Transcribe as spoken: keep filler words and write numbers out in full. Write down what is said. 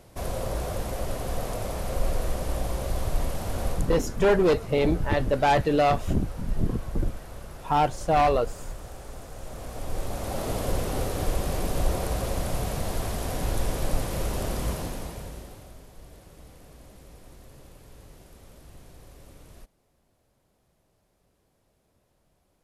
They stood with him at the Battle of Pharsalus.